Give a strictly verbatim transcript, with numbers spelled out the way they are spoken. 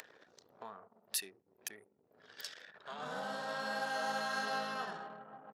One, two, three. Ah.